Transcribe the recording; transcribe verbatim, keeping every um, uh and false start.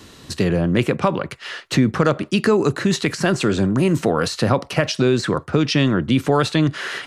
data and make it public, to put up eco-acoustic sensors in rainforests to help catch those who are poaching or deforesting,